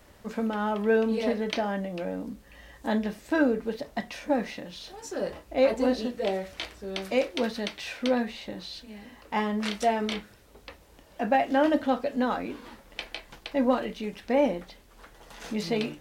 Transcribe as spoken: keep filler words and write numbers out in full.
From our room yeah. to the dining room, and the food was atrocious. Was it? It I didn't was eat there. So. It was atrocious. Yeah. And um, about nine o'clock at night, they wanted you to bed. You see,